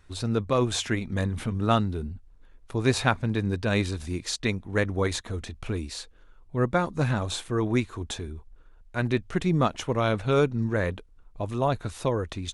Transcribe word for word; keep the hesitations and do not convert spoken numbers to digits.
and the Bow Street men from London, for this happened in the days of the extinct red-waistcoated police, were about the house for a week or two, and did pretty much what I have heard and read of like authorities